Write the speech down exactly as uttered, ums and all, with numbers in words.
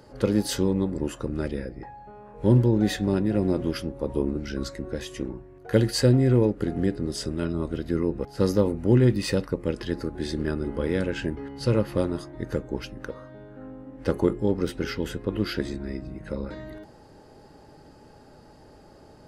в традиционном русском наряде. Он был весьма неравнодушен к подобным женским костюмам. Коллекционировал предметы национального гардероба, создав более десятка портретов безымянных боярышень в сарафанах и кокошниках. Такой образ пришелся по душе Зинаиде Николаевне.